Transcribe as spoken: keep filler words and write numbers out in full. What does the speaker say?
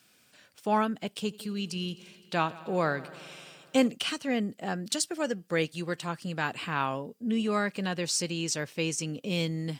forum at k q e d dot org. And Catherine, um, just before the break, you were talking about how New York and other cities are phasing in